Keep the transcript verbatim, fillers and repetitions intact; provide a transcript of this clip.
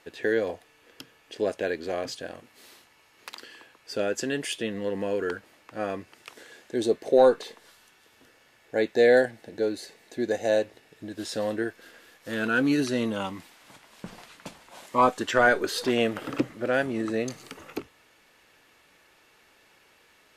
material to let that exhaust out. So it's an interesting little motor. Um, there's a port right there that goes through the head into the cylinder, and I'm using um, I'll have to try it with steam, but I'm using